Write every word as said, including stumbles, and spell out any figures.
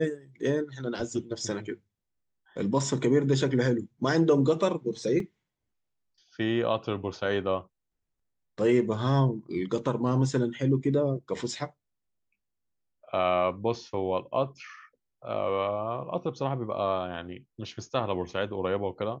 لين احنا نعذب نفسنا كده. البص الكبير ده شكله حلو. ما عندهم قطر بورسعيد؟ في قطر بورسعيد اه. طيب ها القطر ما مثلا حلو كده كفسحة؟ آه، بص هو القطر، آه القطر بصراحة بيبقى يعني مش مستاهلة، بورسعيد قريبة وكده،